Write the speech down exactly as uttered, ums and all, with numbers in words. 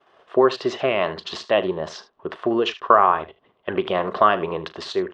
forced his hands to steadiness with foolish pride, and began climbing into the suit.